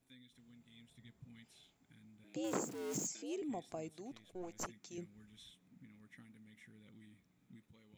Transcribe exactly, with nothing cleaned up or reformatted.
песни из фильма пойдут котики.